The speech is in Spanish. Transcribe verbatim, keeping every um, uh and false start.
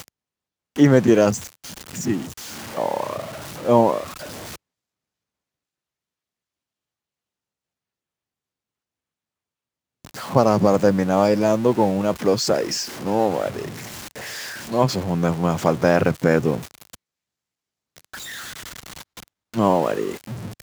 Y me tiras. Sí. Oh, oh. Para, para terminar bailando con una plus size. No, marica. No, eso es una, una falta de respeto. No, marica.